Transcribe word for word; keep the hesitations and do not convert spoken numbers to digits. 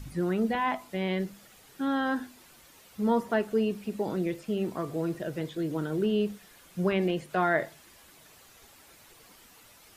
doing that, then uh, most likely people on your team are going to eventually want to leave when they start